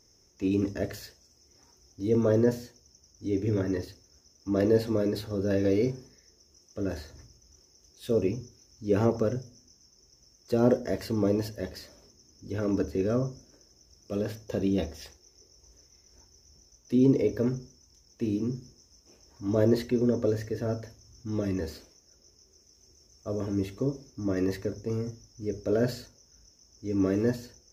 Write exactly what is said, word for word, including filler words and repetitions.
तीन एक्स, ये माइनस ये भी माइनस, माइनस माइनस हो जाएगा ये प्लस, सॉरी यहाँ पर चार एक्स माइनस एक्स, यहाँ बचेगा प्लस थ्री एक्स। तीन एकम तीन, माइनस के गुना प्लस के साथ माइनस। अब हम इसको माइनस करते हैं, ये प्लस ये माइनस